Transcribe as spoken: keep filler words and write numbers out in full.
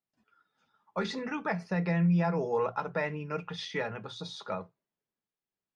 Oes unrhyw bethau gennym ni ar ôl ar ben un o'r grisiau yn y bws ysgol?